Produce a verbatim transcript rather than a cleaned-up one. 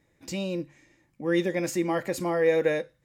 We're either going to see Marcus Mariota